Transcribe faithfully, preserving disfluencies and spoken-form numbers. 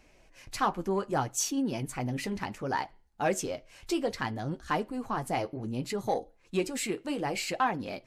差不多要七年才能生产出来，而且这个产能还规划在五年之后，也就是未来十二年